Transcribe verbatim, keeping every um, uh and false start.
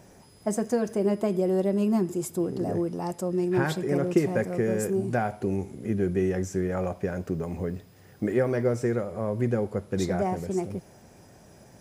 Ez a történet egyelőre még nem tisztult le, úgy látom, még nem hát sikerült én a képek dátum időbélyegzője alapján tudom, hogy ja, meg azért a, a videókat pedig átneveztem.